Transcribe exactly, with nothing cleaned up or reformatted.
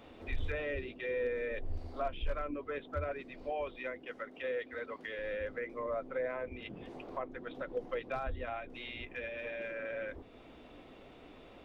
di seri che lasceranno ben sperare i tifosi, anche perché credo che vengono da tre anni, a parte questa Coppa Italia, di eh,